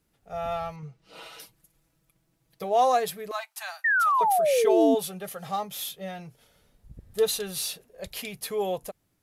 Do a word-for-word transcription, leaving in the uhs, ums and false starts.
Um, the walleyes, we like to, to look for shoals and different humps, and this is a key tool to